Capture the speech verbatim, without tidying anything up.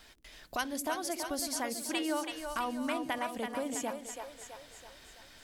Cuando estamos expuestos al frío, aumenta la frecuencia